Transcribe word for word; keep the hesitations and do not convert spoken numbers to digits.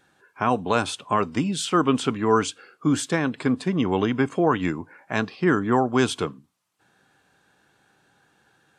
How blessed are these servants of yours who stand continually before you and hear your wisdom.